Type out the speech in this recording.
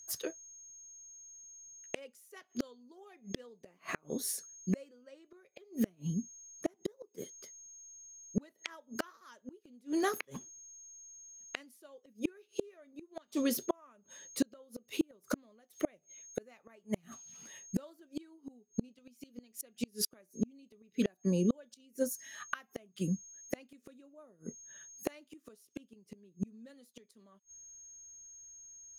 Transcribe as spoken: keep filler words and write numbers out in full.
Except the Lord build the house, they labor in vain that build it. Without God, we can do nothing. And so if you're here and you want to respond to those appeals, come on, let's pray for that right now. Those of you who need to receive and accept Jesus Christ, you need to repeat after me. Lord Jesus, I thank you. Thank you for your word. Thank you for speaking to me. You ministered to my